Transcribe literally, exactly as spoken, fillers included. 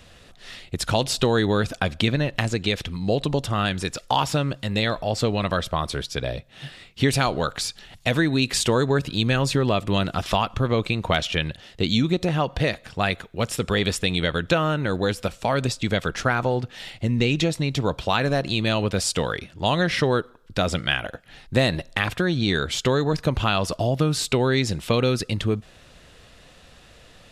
It's called Storyworth. I've given it as a gift multiple times. It's awesome, and they are also one of our sponsors today. Here's how it works. Every week, Storyworth emails your loved one a thought-provoking question that you get to help pick, like what's the bravest thing you've ever done, or where's the farthest you've ever traveled, and they just need to reply to that email with a story. Long or short, doesn't matter. Then, after a year, Storyworth compiles all those stories and photos into a